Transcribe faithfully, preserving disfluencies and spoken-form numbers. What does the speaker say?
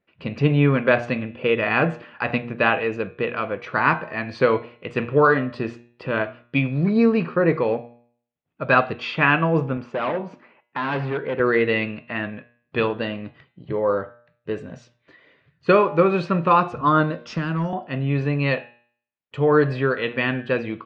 continue investing in paid ads, I think that that is a bit of a trap. And so it's important to, to be really critical about the channels themselves as you're iterating and building your business. So those are some thoughts on channel and using it towards your advantage as you